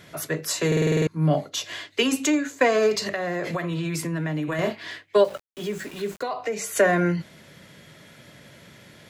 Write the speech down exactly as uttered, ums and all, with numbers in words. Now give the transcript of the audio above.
That's a bit too much. These do fade uh, when you're using them anyway, but you've you've got this um,